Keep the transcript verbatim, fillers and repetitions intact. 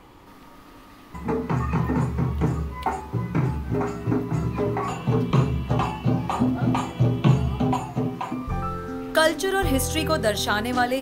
culture और history को दर्शाने वाले